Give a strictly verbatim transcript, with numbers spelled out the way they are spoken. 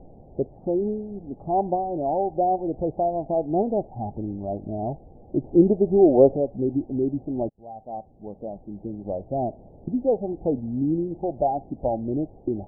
the training, the combine, and all of that where they play five on five, none of that's happening right now. It's individual workouts, maybe maybe some like black ops workouts and things like that. But these guys haven't played meaningful basketball minutes in